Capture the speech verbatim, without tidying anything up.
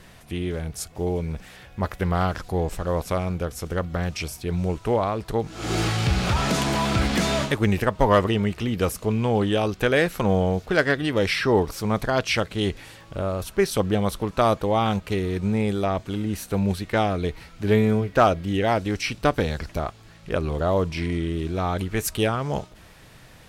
Stevens con Mark DeMarco, Pharoah Sanders, Drum Majesty e molto altro. E quindi tra poco avremo i Cletus con noi al telefono. Quella che arriva è Shores, una traccia che uh, spesso abbiamo ascoltato anche nella playlist musicale delle novità di Radio Città Aperta, e allora oggi la ripeschiamo